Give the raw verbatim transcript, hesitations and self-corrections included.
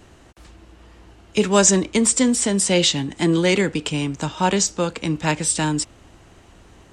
It was an instant sensation and later became the hottest book in Pakistan's